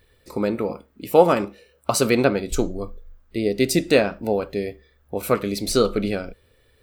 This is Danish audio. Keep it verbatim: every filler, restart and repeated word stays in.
kommandoer i forvejen, og så venter man i to uger. Det, det er tit der, hvor, at, hvor folk der ligesom sidder på de her